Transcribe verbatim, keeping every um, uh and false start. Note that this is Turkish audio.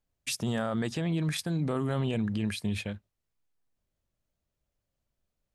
Girmiştin ya. Mac'e mi girmiştin? Burger'a mı gir- girmiştin işe?